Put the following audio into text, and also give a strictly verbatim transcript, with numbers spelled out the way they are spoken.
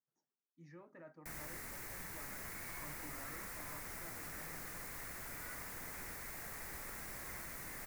I jo te la tornaré de tant en quant, quan tornaré a partir la temporada.